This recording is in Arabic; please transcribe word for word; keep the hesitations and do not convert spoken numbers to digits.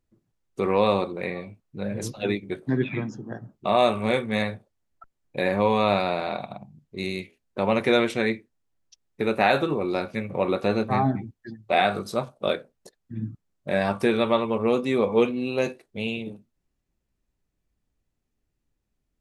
تروا ولا ايه ده اسم غريب جدا. نادي فرنسا فعلا. اه المهم يعني، آه هو ايه، طب انا كده يا باشا ايه، كده تعادل ولا اتنين ولا تلاتة اتنين؟ تعال كده. تعادل صح طيب. مم. آه هبتدي انا بقى المرة دي واقول لك مين.